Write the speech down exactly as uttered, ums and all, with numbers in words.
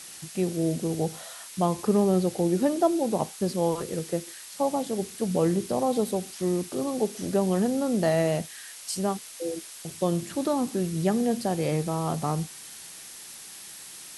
바뀌고 그리고 막 그러면서 거기 횡단보도 앞에서 이렇게 서가지고 좀 멀리 떨어져서 불 끄는 거 구경을 했는데 지나가고 어떤 초등학교 이 학년짜리 애가 난